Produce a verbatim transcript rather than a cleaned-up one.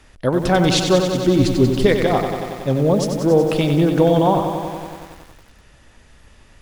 Every time he struck, the beast would kick up, and once the girl came near going off.